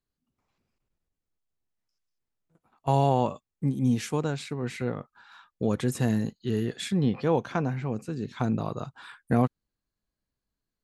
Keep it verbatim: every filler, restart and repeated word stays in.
哦，你你说的是不是我之前也是你给我看的，还是我自己看到的？